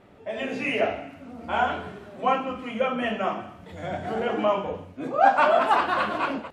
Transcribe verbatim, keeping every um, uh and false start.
Energia. Hein? One, two, three, you're men now. You have mambo.